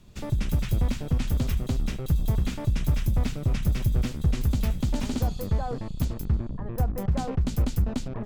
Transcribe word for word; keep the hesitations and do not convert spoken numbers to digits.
And the drum beat goes, and the drum beat goes, and the